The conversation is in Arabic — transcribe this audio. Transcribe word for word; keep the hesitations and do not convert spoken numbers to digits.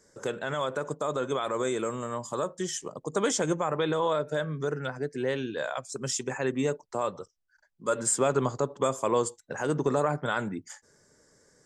كان انا وقتها كنت اقدر اجيب عربيه، لو انا ما خطبتش كنت مش هجيب عربيه اللي هو فاهم بيرن الحاجات اللي هي اللي أعرف امشي بيها حالي بيها كنت هقدر. بعد بس بعد ما خطبت بقى خلاص الحاجات دي كلها راحت من عندي.